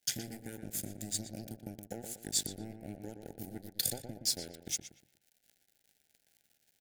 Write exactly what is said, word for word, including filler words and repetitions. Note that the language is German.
Viele werden von diesem Hintergrund aufgesogen und dort auch über die Trockenzeit gesprochen.